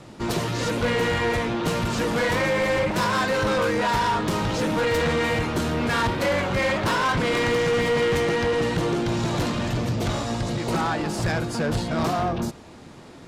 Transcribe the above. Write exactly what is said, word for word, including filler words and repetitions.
Sing, sing, hallelujah. Sing, natin amin. Співає серце знов.